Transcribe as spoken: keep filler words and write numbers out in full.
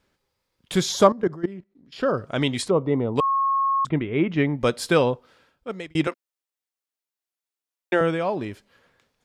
To some degree, sure. I mean, you still have Damian Lillard. He's going to be aging, but still, maybe you don't. Or they all leave.